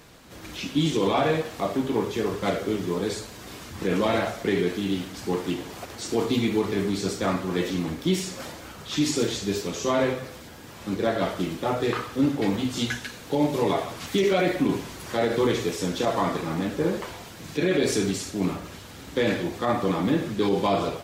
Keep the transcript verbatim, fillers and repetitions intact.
și izolare a tuturor celor care își doresc preluarea pregătirii sportive. Sportivii vor trebui să stea într-un regim închis și să-și desfășoare întreaga activitate în condiții controlate. Fiecare club care dorește să înceapă antrenamentele trebuie să dispună pentru cantonament de o bază